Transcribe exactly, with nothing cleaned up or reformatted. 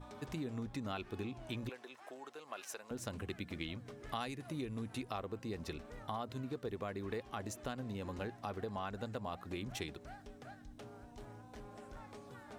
ആയിരത്തി എണ്ണൂറ്റി നാൽപ്പതിൽ ഇംഗ്ലണ്ടിൽ കൂടുതൽ മത്സരങ്ങൾ സംഘടിപ്പിക്കുകയും ആയിരത്തി എണ്ണൂറ്റി അറുപത്തിയഞ്ചിൽ ആധുനിക പരിപാടിയുടെ അടിസ്ഥാന നിയമങ്ങൾ അവിടെ മാനദണ്ഡമാക്കുകയും ചെയ്തു.